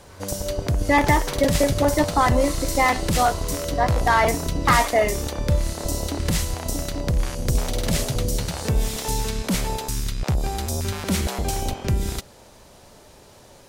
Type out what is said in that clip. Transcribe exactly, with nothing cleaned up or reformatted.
To adapt this simple economy began to adopt standardized patterns.